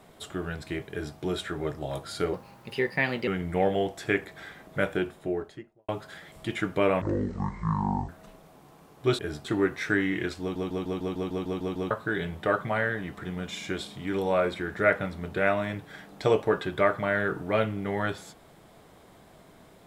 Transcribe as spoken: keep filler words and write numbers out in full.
screw RuneScape is blisterwood logs. So if you're currently doing normal tick method for teak logs, get your butt on over here. Blisterwood tree is look look look look look look look look look look darker in Darkmire. You pretty much just utilize your Dragon's Medallion, teleport to Darkmire, run north.